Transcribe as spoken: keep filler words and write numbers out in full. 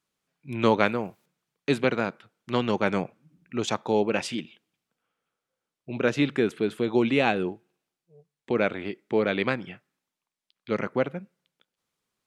No ganó. Es verdad, no, no ganó. Lo sacó Brasil. Un Brasil que después fue goleado por, Arge- por Alemania. ¿Lo recuerdan?